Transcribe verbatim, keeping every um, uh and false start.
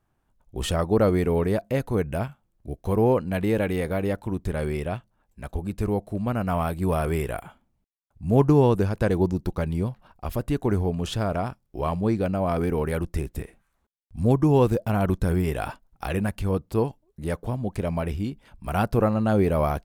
gũcagũra wĩra ũrĩa ekwenda, gũkorwo na rĩera rĩega rĩa kũrutĩra wĩra, na kũgitĩrwo kumana na wagi wa wĩra. Mũndũ wothe hatarĩ gũthutũkanio abatiĩ kũrĩhwo mũcara wa mũigana wa wĩra ũrĩa arutĩte. Mũndũ wothe araruta wĩra arĩ na kĩhoto gĩa kwamũkĩra marĩhi maratwarana na wĩra wake